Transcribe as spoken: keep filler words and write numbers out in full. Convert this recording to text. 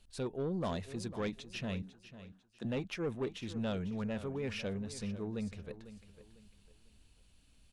So all life is a great chain, the nature of which is known whenever we are shown a single link of it.